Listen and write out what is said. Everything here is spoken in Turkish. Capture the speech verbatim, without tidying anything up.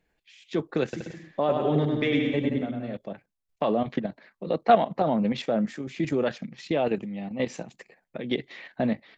Çok klasik. Abi onun beynine bilmem ne yapar falan filan. O da tamam tamam demiş, vermiş. Hiç uğraşmamış. Ya dedim ya neyse artık. Hani